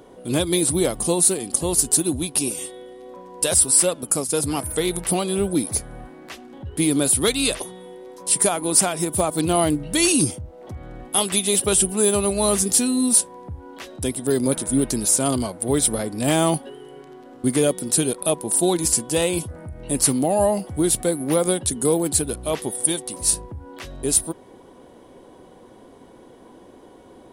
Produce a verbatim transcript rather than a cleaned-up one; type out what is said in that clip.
And that means we are closer and closer to the weekend. That's what's up, because that's my favorite point of the week. B M S Radio, Chicago's hot hip-hop and R and B. I'm D J Special Blend on the ones and twos. Thank you very much if you're within the sound of my voice right now. We get up into the upper forties today, and tomorrow we expect weather to go into the upper fifties. It's